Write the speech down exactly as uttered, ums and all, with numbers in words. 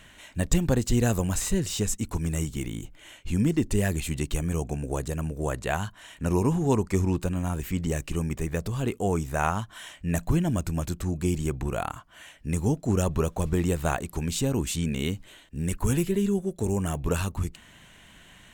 na temperature irathoma Celsius ikumi na igĩrĩ, humidity ya gĩcunjĩ kĩa mĩrongo mũgwanja na mũgwanja, na ruo rũhuho rũkĩhurutana na thibidi ya kilomita ithatũ harĩ o ithaa, na kwĩna matu matutungĩirie mbura. Nĩ gũkura mbura kwambĩrĩria thaa ikũmi cia rũcinĩ, nĩ kwĩrĩgĩrĩirwo gũkorwo na mbura hakuhĩ